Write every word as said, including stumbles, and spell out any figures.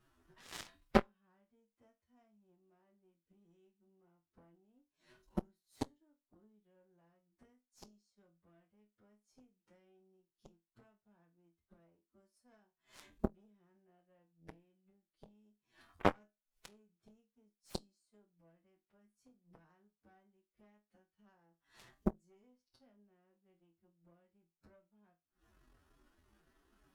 पहाडी तथा हिमाली भेगमा पनि हुस्सुर कुहिरो लाग्दा चिसो बढेपछि दैनिकी प्रभावित भएको छ। बिहान र बेलुकी अत्यधिक चिसो बढेपछि बालबालिका तथा ज्येष्ठ नागरिक बढी प्रभाव